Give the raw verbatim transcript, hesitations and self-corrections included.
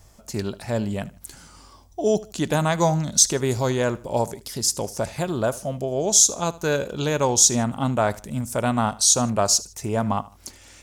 till helgen. Och denna gång ska vi ha hjälp av Kristoffer Helle från Borås att leda oss i en andakt inför denna söndags tema.